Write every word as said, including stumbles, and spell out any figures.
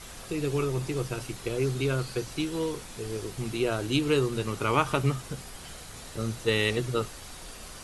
Estoy de acuerdo contigo, o sea, si que hay un día festivo, eh, un día libre donde no trabajas, ¿no? Entonces, eso,